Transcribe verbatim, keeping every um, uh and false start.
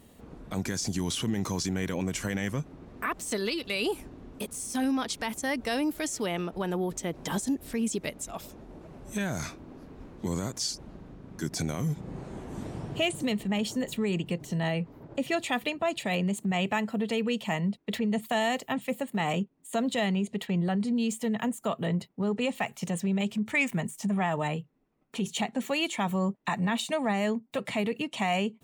I'm guessing your swimming Cosy made it on the train, Ava? Absolutely. It's so much better going for a swim when the water doesn't freeze your bits off. Yeah. Well, that's good to know. Here's some information that's really good to know. If you're travelling by train this May Bank Holiday weekend, between the third and fifth of May, some journeys between London Euston and Scotland will be affected as we make improvements to the railway. Please check before you travel at national rail dot co dot uk